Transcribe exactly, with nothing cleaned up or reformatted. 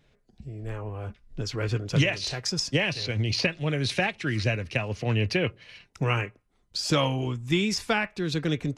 He now uh, is resident yes. in Texas. Yes, and, and he sent one of his factories out of California, too. Right. So these factors are going to continue.